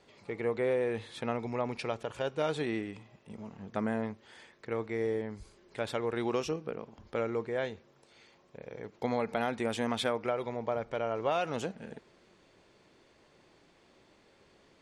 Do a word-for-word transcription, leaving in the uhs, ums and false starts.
que creo que se nos han acumulado mucho las tarjetas y, y bueno, yo también creo que, que es algo riguroso, pero, pero es lo que hay. Eh, como el penalti ha sido demasiado claro como para esperar al V A R, no sé.